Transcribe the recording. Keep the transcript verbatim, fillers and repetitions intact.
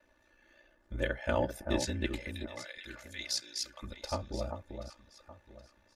Their health is indicated by their faces on the top left.